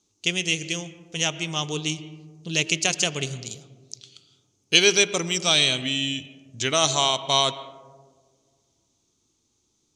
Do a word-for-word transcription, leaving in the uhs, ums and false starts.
ਕਿਵੇਂ ਦੇਖਦੇ ਹੋ ਪੰਜਾਬੀ ਮਾਂ ਬੋਲੀ ਨੂੰ ਲੈ ਕੇ ਚਰਚਾ ਬੜੀ ਹੁੰਦੀ ਆ? ਇਹਦੇ 'ਤੇ ਪਰਮੀਤ ਆਏ ਆ ਵੀ ਜਿਹੜਾ ਆਹ ਆਪਾਂ